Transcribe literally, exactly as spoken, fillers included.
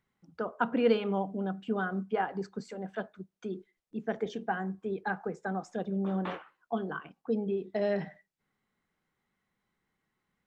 apriremo una più ampia discussione fra tutti i partecipanti a questa nostra riunione online. Quindi eh,